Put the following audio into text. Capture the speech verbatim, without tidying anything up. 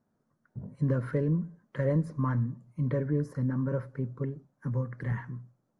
In the film, Terrence Mann interviews a number of people about Graham.